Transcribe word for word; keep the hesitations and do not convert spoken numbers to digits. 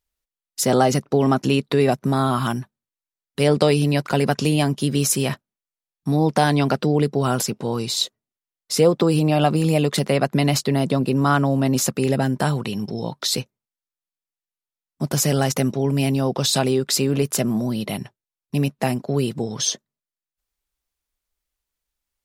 Sellaiset pulmat liittyivät maahan, peltoihin, jotka olivat liian kivisiä, multaan, jonka tuuli puhalsi pois, seutuihin, joilla viljelykset eivät menestyneet jonkin maanuumenissa piilevän taudin vuoksi. Mutta sellaisten pulmien joukossa oli yksi ylitse muiden, nimittäin kuivuus.